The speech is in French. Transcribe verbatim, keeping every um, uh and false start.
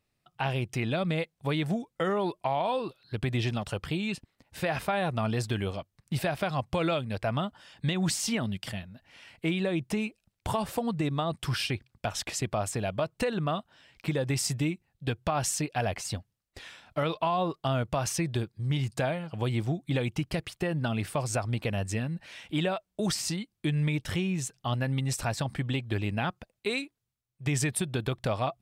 arrêté là, mais voyez-vous, Earl Hall, le P D G de l'entreprise, fait affaire dans l'Est de l'Europe. Il fait affaire en Pologne notamment, mais aussi en Ukraine. Et il a été profondément touché par ce qui s'est passé là-bas, tellement qu'il a décidé de passer à l'action. Earl Hall a un passé de militaire, voyez-vous, il a été capitaine dans les forces armées canadiennes. Il a aussi une maîtrise en administration publique de l'E N A P et des études de doctorat